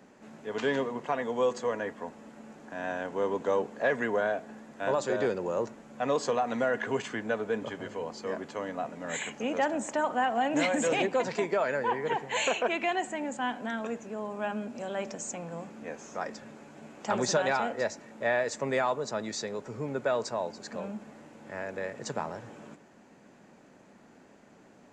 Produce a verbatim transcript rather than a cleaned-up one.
Yeah, we're doing. A, we're planning a world tour in April, uh, where we'll go everywhere. And, well, that's what uh, you do in the world. And also Latin America, which we've never been to before, so yeah. we'll be touring in Latin America. He doesn't time. stop that one, no, does he? You've got to keep going, haven't you? You've got to keep... You're going to sing us out now with your um, your latest single. Yes. Right. Tell and us we about are, it. Yes. Uh, it's from the album, it's our new single, For Whom the Bell Tolls, it's called. Mm. And uh, it's a ballad.